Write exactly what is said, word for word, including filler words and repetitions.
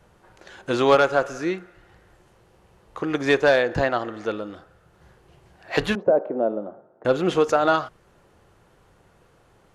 إذا ورثات زي كل جزيتا انتهينا هنبل زلنا حجب تأكيدنا لنا نبز مش وصعنا